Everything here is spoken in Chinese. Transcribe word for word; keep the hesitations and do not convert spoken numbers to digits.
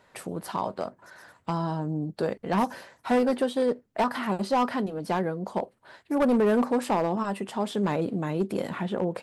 除草的。嗯，对，然后还有一个就是要看，还是要看你们家人口。如果你们人口少的话，去超市买买一点还是 OK